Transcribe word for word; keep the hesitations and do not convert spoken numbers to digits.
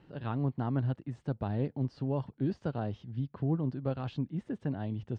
Rang und Namen hat, ist dabei und so auch Österreich. Wie cool und überraschend ist es denn eigentlich, dass